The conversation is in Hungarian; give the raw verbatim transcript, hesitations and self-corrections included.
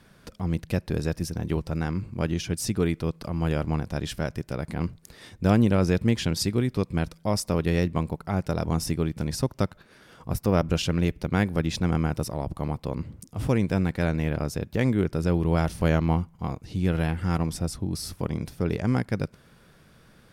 amit kétezer-tizenegy óta nem, vagyis hogy szigorított a magyar monetáris feltételeken. De annyira azért mégsem szigorított, mert azt, ahogy a jegybankok általában szigorítani szoktak, az továbbra sem lépte meg, vagyis nem emelt az alapkamaton. A forint ennek ellenére azért gyengült, az euró árfolyama a hírre háromszázhúsz forint fölé emelkedett,